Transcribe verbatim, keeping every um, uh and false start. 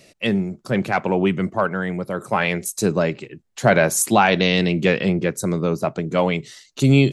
in Claim Capital, we've been partnering with our clients to like try to slide in and get and get some of those up and going. Can you